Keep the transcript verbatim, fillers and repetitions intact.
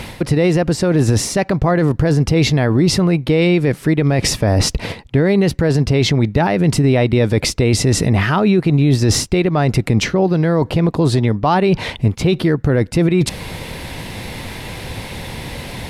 Today's episode is the second part of a presentation I recently gave at Freedom X Fest. During this presentation, we dive into the idea of ecstasis and how you can use this state of mind to control the neurochemicals in your body and take your productivity